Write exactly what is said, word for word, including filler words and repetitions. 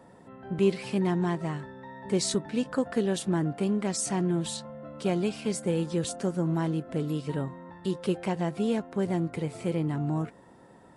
Virgen amada, te suplico que los mantengas sanos, que alejes de ellos todo mal y peligro, y que cada día puedan crecer en amor.